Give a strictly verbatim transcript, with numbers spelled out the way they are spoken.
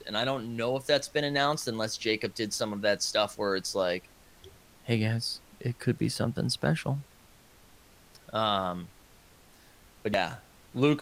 and I don't know if that's been announced unless Jacob did some of that stuff where it's like, hey guys, it could be something special. Um, but yeah, Luke,